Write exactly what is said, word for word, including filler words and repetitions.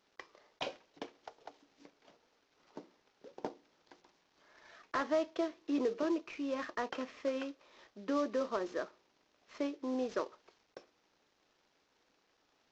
avec une bonne cuillère à café d'eau de rose fait maison.